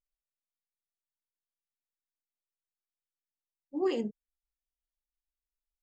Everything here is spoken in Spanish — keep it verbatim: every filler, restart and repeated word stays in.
Uy,